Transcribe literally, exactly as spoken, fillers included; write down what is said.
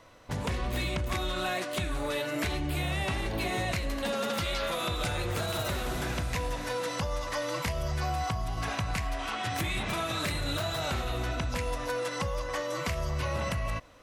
People like you and me can't get enough. People like us. People in love.